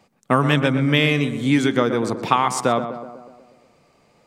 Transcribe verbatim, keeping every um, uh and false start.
I remember many years ago there was a pastor